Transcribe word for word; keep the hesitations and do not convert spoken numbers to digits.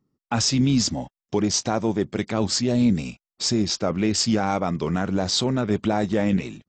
Asimismo, por estado de precaución, se establecía abandonar la zona de playa en el